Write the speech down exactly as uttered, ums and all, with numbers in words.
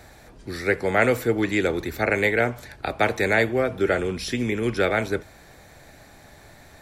Us recomano fer bullir la botifarra negra a part en aigua durant uns cinc minuts abans de